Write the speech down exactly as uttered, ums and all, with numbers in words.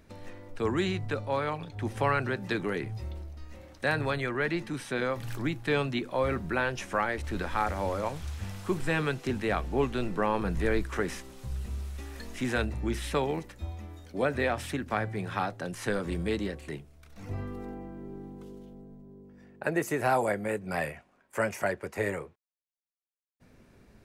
To reheat the oil to four hundred degrees. Then when you're ready to serve, return the oil blanched fries to the hot oil. Cook them until they are golden brown and very crisp. Season with salt while they are still piping hot and serve immediately. And this is how I made my French fried potato.